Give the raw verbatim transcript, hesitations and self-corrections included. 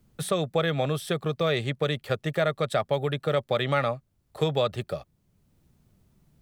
ପରିବେଶ ଉପରେ ମନୁଷ୍ୟକୃତ ଏହିପରି କ୍ଷତିକାରକ ଚାପଗୁଡ଼ିକର ପରିମାଣ ଖୁବ୍ ଅଧିକ ।